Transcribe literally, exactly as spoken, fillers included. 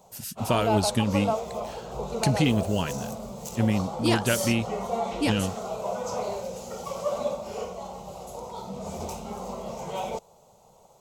thought it was going to be competing with wine then. I mean, yes. would that be, yes. you know?